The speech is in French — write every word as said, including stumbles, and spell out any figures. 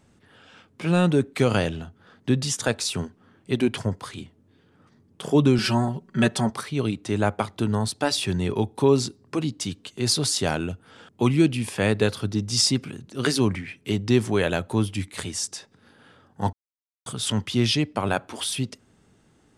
Plein de querelles, de distractions et de tromperies. Trop de gens mettent en priorité l'appartenance passionnée aux causes politiques et sociales, au lieu du fait d'être des disciples résolus et dévoués à la cause du Christ. Encore sont piégés par la poursuite